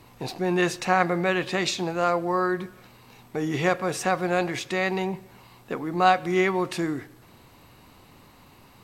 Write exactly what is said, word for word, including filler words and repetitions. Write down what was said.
and spend this time of meditation of thy word. May you help us have an understanding that we might be able to